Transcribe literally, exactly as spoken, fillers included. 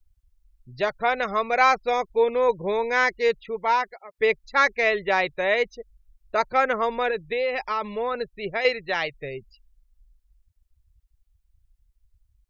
जखन हमरासँ कोनो घोंघाकेँ छूबाक अपेक्षा कयल जाइत अछि तखन हमर देह आ मन सिहरि जाइत अछि।